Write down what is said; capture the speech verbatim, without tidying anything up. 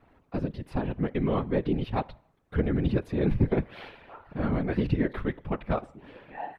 Also die Zeit hat man immer. Wer die nicht hat, könnt ihr mir nicht erzählen. Ein richtiger Quick-Podcast.